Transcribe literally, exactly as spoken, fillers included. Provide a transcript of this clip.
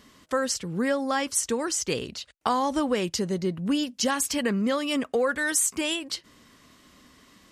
first real-life store stage, all the way to the did we just hit a million orders stage.